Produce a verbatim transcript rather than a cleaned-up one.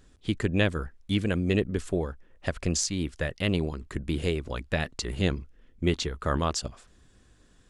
He could never, even a minute before, have conceived that anyone could behave like that to him, Mitya Karamazov.